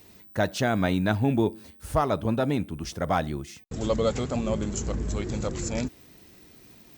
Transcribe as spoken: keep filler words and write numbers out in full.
Cachama e Nahumbo fala do andamento dos trabalhos. O laboratório está na ordem dos oitenta por cento.